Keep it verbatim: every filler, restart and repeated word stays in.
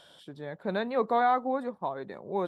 时间，可能你有高压锅就好一点。我